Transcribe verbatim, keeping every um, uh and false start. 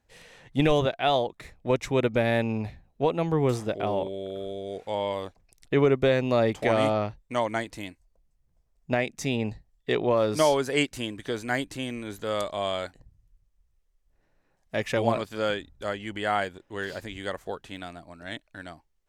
you know, the elk, which would have been, what number was the oh, elk? Uh, it would have been like twenty? Uh, no, nineteen. nineteen. It was. No, it was eighteen because nineteen is the. Uh, Actually, the I one want with the uh, U B I where I think you got a fourteen on that one, right? Or no?